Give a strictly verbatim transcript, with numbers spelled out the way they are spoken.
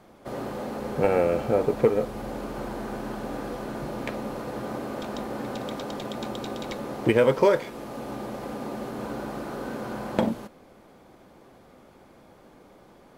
uh, how to put it. We have a click.